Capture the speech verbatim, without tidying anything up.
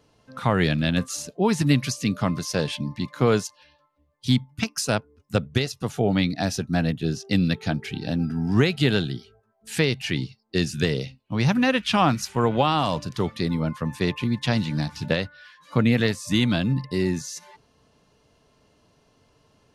Corian, and it's always an interesting conversation because he picks up the best performing asset managers in the country, and regularly Fairtree is there. We haven't had a chance for a while to talk to anyone from Fairtree. We're changing that today. Cornelis Zeeman is